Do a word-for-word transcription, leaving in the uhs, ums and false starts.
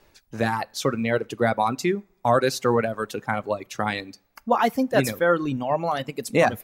that sort of narrative to grab onto, artist or whatever, to kind of like try and... Well, I think that's you know, fairly normal, and I think it's part yeah. of